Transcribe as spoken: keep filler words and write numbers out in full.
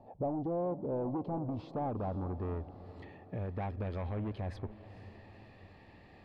و اونجا یکم بیشتر در مورد دغدغه‌های کسب و